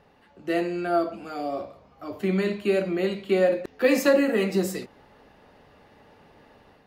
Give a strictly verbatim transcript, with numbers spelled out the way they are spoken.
Then female care, mail care, कई सारी ranges है।